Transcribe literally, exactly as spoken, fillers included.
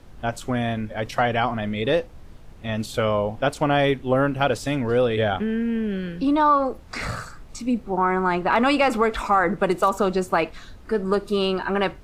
That's when I tried out and I made it. And so that's when I learned how to sing, really. Yeah. Mm. You know, to be born like that. I know you guys worked hard, but it's also just like good looking. I'm going to